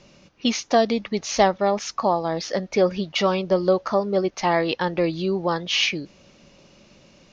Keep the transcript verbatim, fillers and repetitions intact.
He studied with several scholars until he joined the local military under Yuan Shu.